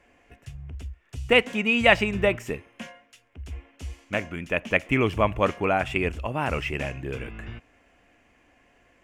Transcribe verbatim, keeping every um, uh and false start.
Tedd ki díjas indexet! Megbüntettek tilosban parkolásért a városi rendőrök.